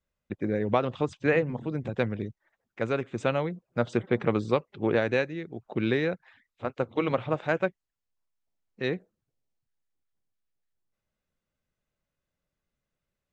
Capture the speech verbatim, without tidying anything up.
ابتدائي. وبعد ما تخلص ابتدائي المفروض انت هتعمل ايه. كذلك في ثانوي نفس الفكره بالظبط، واعدادي والكليه. فانت كل مرحله في حياتك. ايه.